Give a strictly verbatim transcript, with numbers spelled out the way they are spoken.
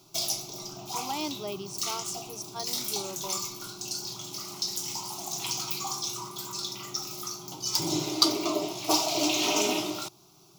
The landlady's gossip is unendurable.